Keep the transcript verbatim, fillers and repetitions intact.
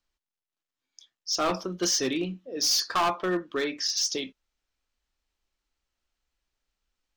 South of the city is Copper Breaks State Park.